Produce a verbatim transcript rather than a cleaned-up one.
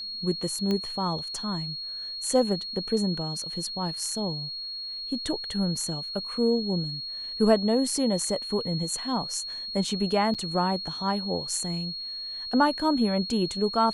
With the smooth file of time, severed the prison bars of his wife's soul, he took to himself a cruel woman who had no sooner set foot in his house than she began to ride the high horse, saying, "Am I come here indeed to look after